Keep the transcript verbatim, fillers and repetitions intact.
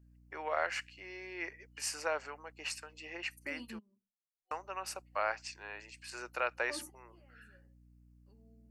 eu acho que precisa haver uma questão de respeito Sim. da nossa parte, né? A gente precisa tratar com isso com...